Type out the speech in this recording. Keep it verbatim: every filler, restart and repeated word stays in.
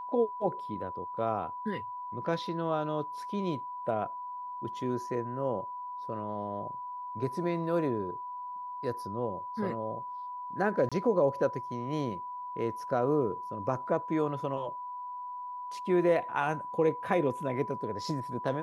飛行機だとか、はい。昔のあの月に行った宇宙船の、その、月面に降りるやつの、そはい。の、なんか事故が起きた時に、えー使う、そのバックアップ用のその、地球で、あ、これ回路つなげたとかで指示するため